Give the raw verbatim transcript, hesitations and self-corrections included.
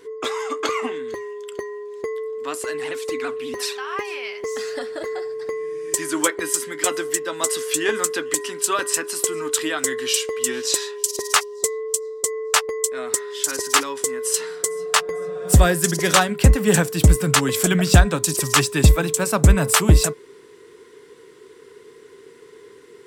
Was ein heftiger Beat. Nice. Diese Wackness ist mir gerade wieder mal zu viel und der Beat klingt so, als hättest du nur Triangel gespielt. Ja, scheiße gelaufen jetzt. Zweisilbige Reimkette, wie heftig bist denn du? Ich fühle mich eindeutig zu wichtig, weil ich besser bin als du. Ich hab